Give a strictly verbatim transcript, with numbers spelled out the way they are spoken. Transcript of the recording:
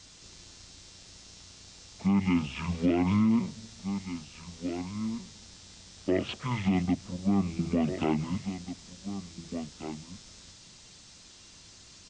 que les Ivoiriens, que les Ivoiriens, parce qu'ils ont des problèmes momentanés, ils ont des problèmes momentanés,